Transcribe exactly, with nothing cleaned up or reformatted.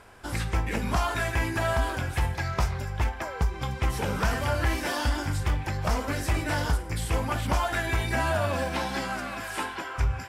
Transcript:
You're more than enough, forever enough, always enough, so much more than enough.